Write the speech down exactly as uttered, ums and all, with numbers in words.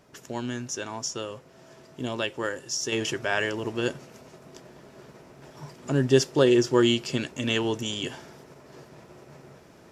performance, and also, you know, like where it saves your battery a little bit. Under display is where you can enable the